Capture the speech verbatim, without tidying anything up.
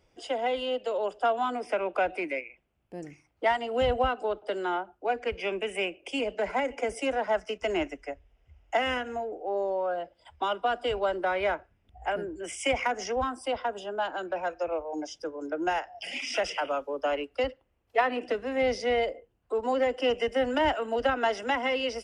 چه هایی د ارتوان و سروکاتی ده بله یعنی وی واقعتنا وک جنبزی کی به هر کسی را هفتی ندکه ام و مالبات وندایا ام سه حب جوان سه حب جما ام به هر در رو نشتبون لما شش حبا گوداری کرد یعنی تو بویج امودا که دیدن ما امودا مجمع هایش